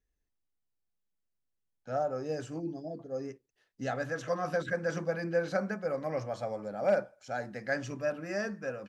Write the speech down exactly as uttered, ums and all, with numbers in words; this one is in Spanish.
Claro, y es uno, otro. Y, y a veces conoces gente súper interesante, pero no los vas a volver a ver. O sea, y te caen súper bien, pero